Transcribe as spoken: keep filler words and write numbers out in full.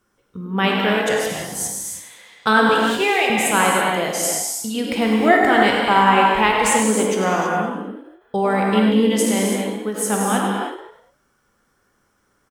micro adjustments. On the hearing side of this, you can work on it by practicing with a drone or in unison with someone.